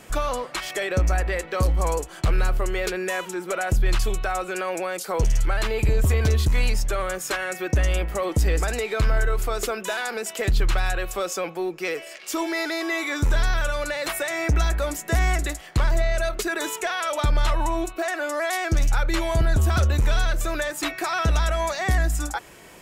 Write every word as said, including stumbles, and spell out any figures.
Cold, straight up out that dope hole. I'm not from Indianapolis, but I spent two thousand on one coat. My niggas in the streets throwing signs, but they ain't protest. My nigga murder for some diamonds, catch a body for some bouquets. Too many niggas died on that same block I'm standing. My head up to the sky while my roof panoramic. I be wanna talk to God soon as he call, I don't answer.